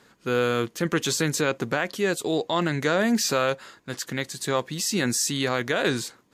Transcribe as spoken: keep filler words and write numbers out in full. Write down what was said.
the temperature sensor at the back here. It's all on and going, so let's connect it to our P C and see how it goes.